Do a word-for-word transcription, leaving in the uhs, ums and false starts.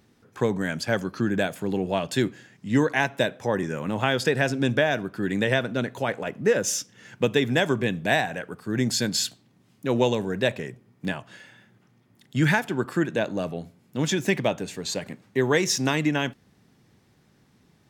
programs have recruited at for a little while too. You're at that party though, and Ohio State hasn't been bad recruiting. They haven't done it quite like this, but they've never been bad at recruiting since, you know, well over a decade now. You have to recruit at that level. I want you to think about this for a second. Erase ninety-nine